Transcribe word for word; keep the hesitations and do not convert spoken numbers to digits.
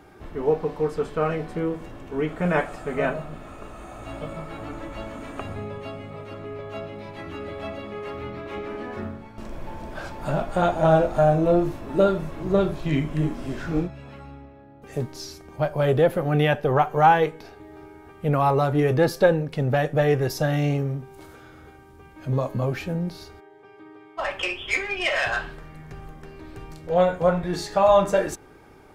The vocal cords are starting to reconnect again. I, I, I love, love, love you, you, you. It's way, way different when you have to write, you know, I love you. It just doesn't convey the same emotions. I can hear you. Why don't you just call and say,